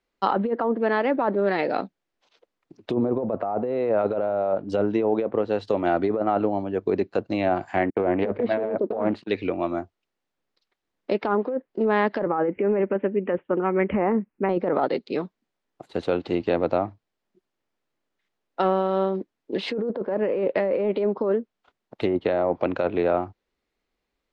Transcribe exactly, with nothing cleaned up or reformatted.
अभी अकाउंट बना रहे हैं, बाद में बनाएगा। तू मेरे को बता दे, अगर अ, जल्दी हो गया प्रोसेस तो मैं अभी बना लूंगा, मुझे कोई दिक्कत नहीं है, हैंड टू हैंड, या फिर मैं शुरू तो कर। पॉइंट्स लिख लूंगा मैं। एक काम करो, मैं करवा देती हूँ, मेरे पास अभी दस पंद्रह मिनट है, मैं ही करवा देती हूँ। अच्छा चल ठीक है, बता। अ, शुरू तो कर, एटीएम खोल। ठीक है, ओपन कर लिया।